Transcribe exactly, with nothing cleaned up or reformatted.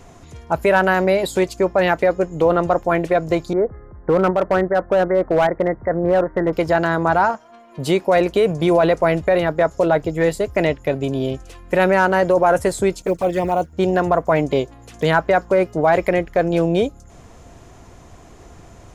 अब फिर आना है हमें स्विच के ऊपर। यहाँ पे आप दो नंबर पॉइंट पे आप देखिए, दो नंबर पॉइंट पे आपको यहाँ पे एक वायर कनेक्ट करनी है और उसे लेके जाना है हमारा जी कॉइल के बी वाले पॉइंट पर। यहाँ पे आपको लाके जो है इसे कनेक्ट कर देनी है। फिर हमें आना है दोबारा से स्विच के ऊपर जो हमारा तीन नंबर पॉइंट है, तो यहाँ पे आपको एक वायर कनेक्ट करनी होंगी